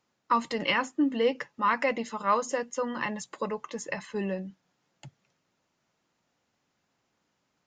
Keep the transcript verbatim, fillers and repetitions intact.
Auf den ersten Blick mag er die Voraussetzungen eines Produktes erfüllen.